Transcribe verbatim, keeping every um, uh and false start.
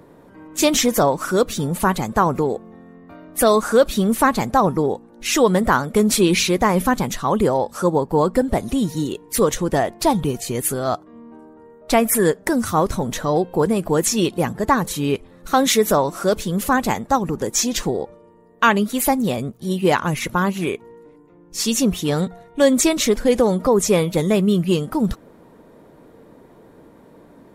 坚持走和平发展道路。走和平发展道路是我们党根据时代发展潮流和我国根本利益做出的战略抉择。摘自更好统筹国内国际两个大局，夯实走和平发展道路的基础。二零一三年一月二十八日，习近平论坚持推动构建人类命运共同